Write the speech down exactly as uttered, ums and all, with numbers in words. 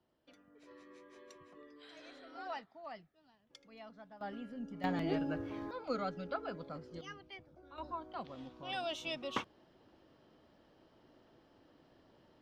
Коль, Коль. Бо я уже дала Лизун тебя, наверное. Ну, мой родной, давай вот так сделаем. Я вот эту. Ага, давай, Мухар. Я вообще без...